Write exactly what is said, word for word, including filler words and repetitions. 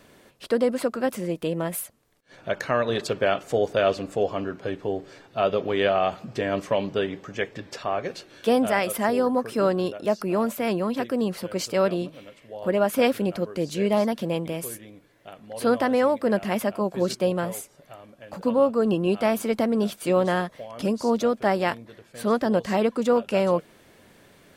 人手不足が続いています。Uh, currently, it's about four thousand four hundred people uh, that we are down from the projected target. 現在、採用目標に約よんせんよんひゃくにん不足しており、これは政府にとって重大な懸念です。そのため多くの対策を講じています。国防軍に入隊するために必要な健康状態やその他の体力条件を